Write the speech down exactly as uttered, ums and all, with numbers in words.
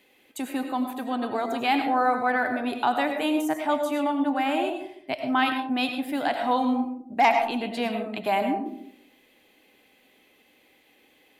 to feel comfortable in the world again? Or were there maybe other things that helped you along the way that might make you feel at home back in the gym again?